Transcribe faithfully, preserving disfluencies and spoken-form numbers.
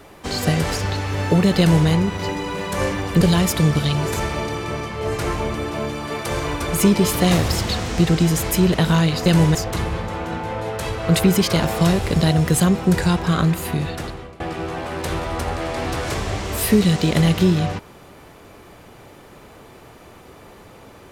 selbst oder der Moment, wenn du Leistung bringst. Sieh dich selbst, wie du dieses Ziel erreichst, der Moment, und wie sich der Erfolg in deinem gesamten Körper anfühlt. Fühle die Energie.